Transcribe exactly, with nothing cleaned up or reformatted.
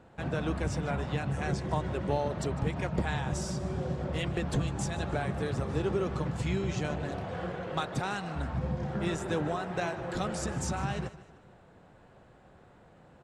And Lucas Zelarayán has on the ball to pick a pass in between center back. There's a little bit of confusion. Matan is the one that comes inside.